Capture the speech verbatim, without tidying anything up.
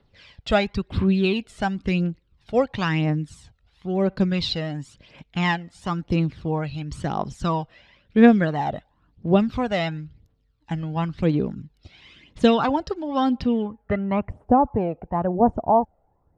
try to create something for clients, for commissions, and something for himself. So remember that, one for them and one for you. So I want to move on to the next topic that was also